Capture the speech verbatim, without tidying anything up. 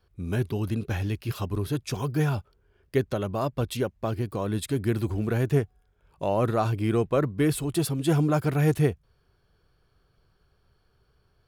میں دو دن پہلے کی خبروں سے چونک گیا کہ طلبہ پچئیپّا کے کالج کے گرد گھوم رہے تھے اور راہگیروں پر بے سوچے سمجھے حملہ کر رہے تھے۔